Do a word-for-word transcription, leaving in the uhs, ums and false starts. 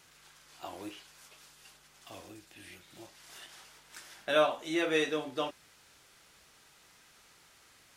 Ah oui. Ah oui, plus vieux que moi. Alors, il y avait donc dans